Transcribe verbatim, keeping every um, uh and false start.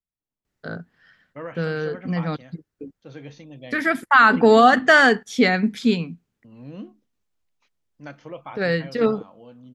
呃不是不是，什么的那种，是法甜？这是个新的概念。就是法国的甜品。嗯，那除了法甜还对，就有什么？我你